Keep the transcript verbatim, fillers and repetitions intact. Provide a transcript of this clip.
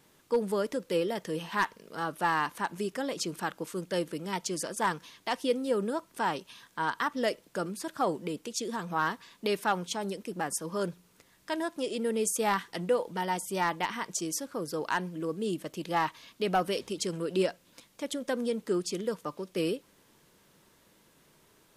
Cùng với thực tế là thời hạn và phạm vi các lệnh trừng phạt của phương Tây với Nga chưa rõ ràng đã khiến nhiều nước phải áp lệnh cấm xuất khẩu để tích trữ hàng hóa, đề phòng cho những kịch bản xấu hơn. Các nước như Indonesia, Ấn Độ, Malaysia đã hạn chế xuất khẩu dầu ăn, lúa mì và thịt gà để bảo vệ thị trường nội địa. Theo Trung tâm Nghiên cứu Chiến lược và Quốc tế,